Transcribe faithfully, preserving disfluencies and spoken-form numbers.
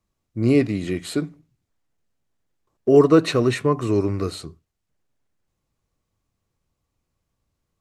Niye diyeceksin? Orada çalışmak zorundasın.